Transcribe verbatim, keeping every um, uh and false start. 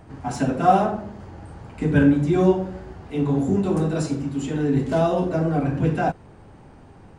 acertada que permitió, en conjunto con otras instituciones del Estado, dar una respuesta